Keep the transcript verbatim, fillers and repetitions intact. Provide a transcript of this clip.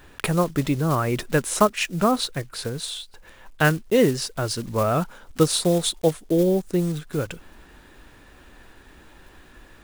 cannot be denied that such does exist, and is, as it were, the source of all things good.